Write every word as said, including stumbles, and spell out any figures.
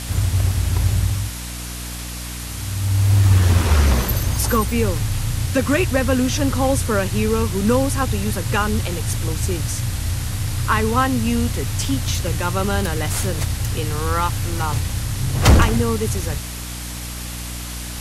Scorpio, the Great Revolution calls for a hero who knows how to use a gun and explosives. I want you to teach the government a lesson in rough love. I know this is a